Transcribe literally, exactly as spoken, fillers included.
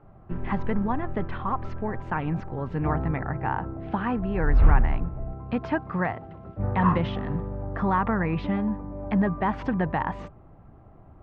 has been one of the top sports science schools in North America, five years running. It took grit, ambition, collaboration, and the best of the best